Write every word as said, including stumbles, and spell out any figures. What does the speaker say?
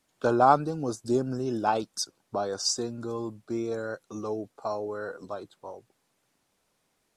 The landing was dimly light by a single bare low-power lightbulb.